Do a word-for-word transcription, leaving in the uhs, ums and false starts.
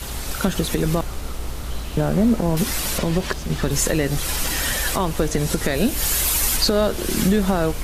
Kanskje du spiller barnehagen og, og voksenforestilling, eller annen forestilling på kvelden. Så du har jo